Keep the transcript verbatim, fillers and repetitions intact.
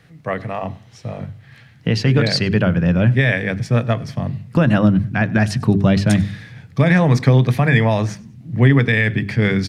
broken arm. So yeah, so you got yeah, to see a bit over there though. Yeah, yeah, so that, that was fun. Glen Helen, that, that's a cool place, eh? Glen Helen was cool. The funny thing was, we were there because